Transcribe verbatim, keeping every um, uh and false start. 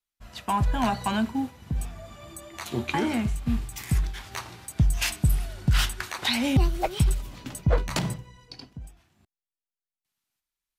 Tu peux entrer, on va prendre un coup. Ok. Allez, Allez.